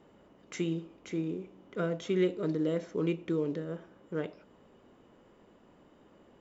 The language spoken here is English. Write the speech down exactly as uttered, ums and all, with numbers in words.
three three uh three leg on the left only two on the right